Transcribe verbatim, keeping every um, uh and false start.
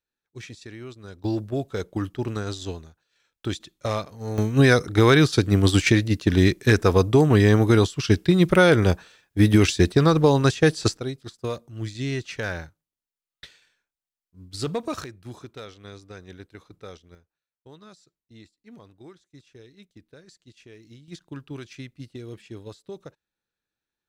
очень серьезная, глубокая культурная зона. То есть, ну, я говорил с одним из учредителей этого дома, я ему говорил: слушай, ты неправильно ведешь себя, тебе надо было начать со строительства музея чая. Забабахай двухэтажное здание или трехэтажное. У нас есть и монгольский чай, и китайский чай, и есть культура чаепития вообще Востока.